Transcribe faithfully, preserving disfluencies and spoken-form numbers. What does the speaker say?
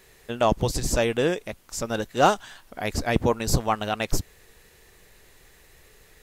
ഇതിൻ്റെ opposite side X എന്ന് എടുക്കുക. എക്സ് ഹൈപ്പോട്ടന്യൂസ് വൺ കാരണം എക്സ്